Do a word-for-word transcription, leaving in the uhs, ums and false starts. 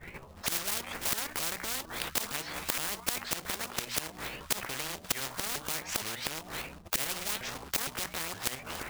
Including your whole heart solution, getting next, get that